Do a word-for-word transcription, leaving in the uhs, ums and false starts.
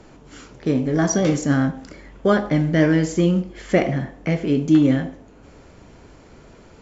okay, the last one is uh, what embarrassing fad ah F A D ah